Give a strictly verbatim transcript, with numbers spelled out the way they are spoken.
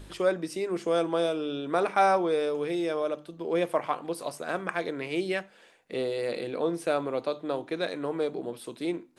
شويه البسين وشويه الميه المالحه و- وهي ولا بتطبخ وهي فرحانه. بص، اصل اهم حاجه ان هي آه، الانثى مراتاتنا وكده ان هم يبقوا مبسوطين